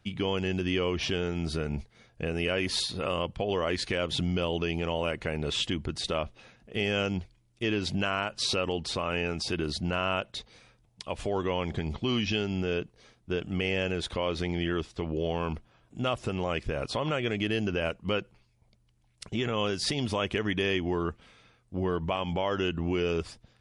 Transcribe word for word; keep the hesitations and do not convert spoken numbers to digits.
going into the oceans and, and the ice, uh, polar ice caps melting and all that kind of stupid stuff. And it is not settled science. It is not a foregone conclusion that that man is causing the earth to warm. Nothing like that. So I'm not going to get into that. But, you know, it seems like every day we're we're bombarded with